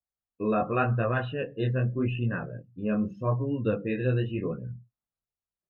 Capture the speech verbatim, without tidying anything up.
La planta baixa és encoixinada i amb sòcol de pedra de Girona.